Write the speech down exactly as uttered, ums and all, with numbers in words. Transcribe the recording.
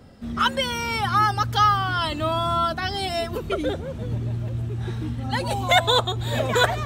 Ambil! Ah, makan! Oh, tarik! Lagi!